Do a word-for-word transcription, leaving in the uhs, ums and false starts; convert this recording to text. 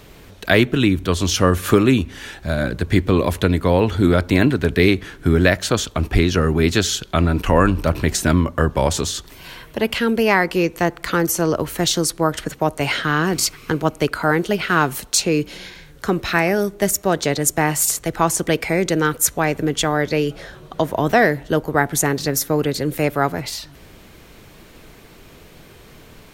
I believe doesn't serve fully uh, the people of Donegal, who at the end of the day, who elects us and pays our wages, and in turn that makes them our bosses. But it can be argued that council officials worked with what they had and what they currently have to compile this budget as best they possibly could, and that's why the majority of other local representatives voted in favour of it.